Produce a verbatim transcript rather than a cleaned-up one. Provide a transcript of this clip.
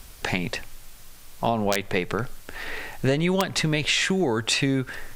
paint on white paper, then you want to make sure to